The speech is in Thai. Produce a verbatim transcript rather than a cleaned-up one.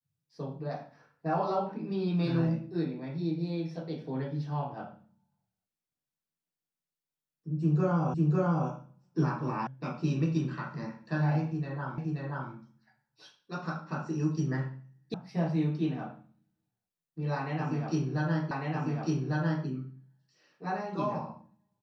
ซุปด้วยแล้วแล้วมีเมใช่นูอื่นอีกไหมพี่ที่สตรีทฟู้ดเนี่ยพี่ชอบครับจริงๆก็จริงๆก็หลากหลายกับทีมไม่กินผักไงถ้าใช่ให้พี่แนะนำให้พี่แนะนำแล้วผัดผัดซีอิ๊วกินไหมชาซิวกินครับมีร้านแนะนำไหมครับผัดซีอิ๊วกินแล้วน่ากินร้านแนะนำไหมครับร้านซีอิ๊วกินแล้วน่ากินร้านน่ากินก็ครับ